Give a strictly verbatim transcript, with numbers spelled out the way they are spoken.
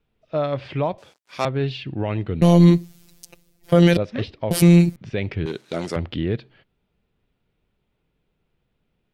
Äh, Flop habe ich Ron genommen, weil mir das echt auf den Senkel langsam geht.